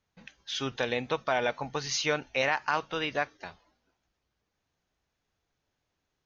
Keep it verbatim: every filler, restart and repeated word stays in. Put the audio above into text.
Su talento para la composición era autodidacta.